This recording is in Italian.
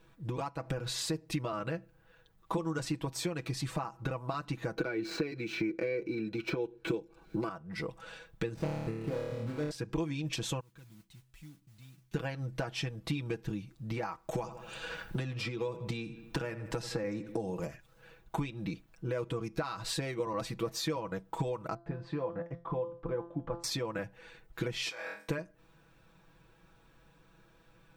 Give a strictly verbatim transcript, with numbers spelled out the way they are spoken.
durata per settimane, con una situazione che si fa drammatica tra il sedici e il diciotto maggio. Pensate che in diverse province sono caduti più di trenta centimetri di acqua nel giro di trentasei ore. Quindi le autorità seguono la situazione con attenzione e con preoccupazione crescente.